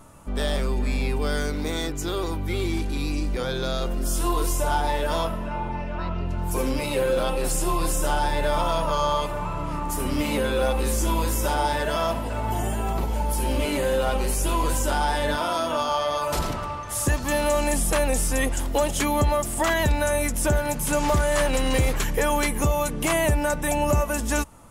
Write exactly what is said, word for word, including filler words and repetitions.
that we were meant to be. Your love is suicidal. For me, your love is suicidal. To me, your love is suicidal. To me, your love is suicidal. Sipping on this Hennessy. Once you were my friend, now you turn into my enemy. Here we go again. I think love is just